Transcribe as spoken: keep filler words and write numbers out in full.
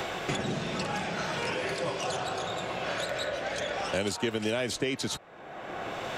And has given the United States its